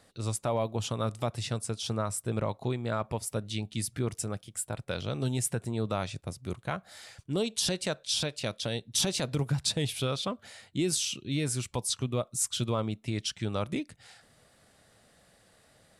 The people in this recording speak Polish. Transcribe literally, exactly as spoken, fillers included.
została ogłoszona w dwa tysiące trzynastym roku i miała powstać dzięki zbiórce na Kickstarterze. No niestety nie udała się ta zbiórka. No i trzecia, trzecia, trzecia druga część, przepraszam, jest, jest już pod skrzydła, skrzydłami T H Q Nordic.